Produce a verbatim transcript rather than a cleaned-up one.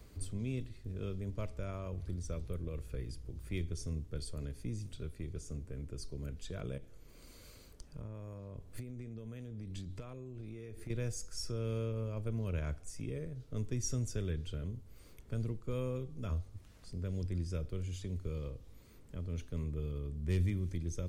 Mulțumiri din partea utilizatorilor Facebook, fie că sunt persoane fizice, fie că sunt entități comerciale. Fiind din domeniul digital, e firesc să avem o reacție, întâi să înțelegem, pentru că, da, suntem utilizatori și știm că atunci când devii utilizator